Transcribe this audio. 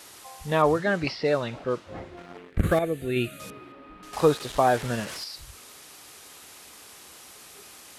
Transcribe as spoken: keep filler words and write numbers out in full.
Now we're going to be sailing for probably close to five minutes.